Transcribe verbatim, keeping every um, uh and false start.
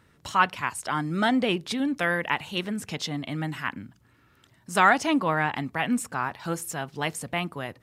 podcast on Monday, June third at Haven's Kitchen in Manhattan. Zara Tangora and Bretton Scott, hosts of Life's a Banquet,